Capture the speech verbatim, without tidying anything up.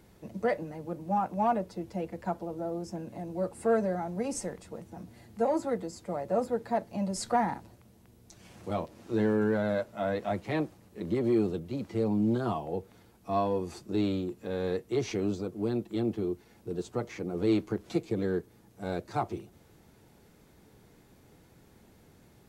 Britain. They would want wanted to take a couple of those and, and work further on research with them. Those were destroyed. Those were cut into scrap. Well, there, uh, I, I can't give you the detail now of the uh, issues that went into the destruction of a particular uh, copy.